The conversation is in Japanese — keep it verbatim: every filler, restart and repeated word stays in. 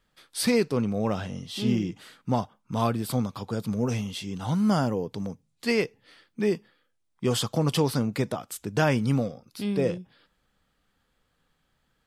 生徒にもおらへんし、うん、まあ、周りでそんな書くやつもおれへんし、なんなんやろうと思って、で、よっしゃ、この挑戦受けたっつって、だいに問つって、うん、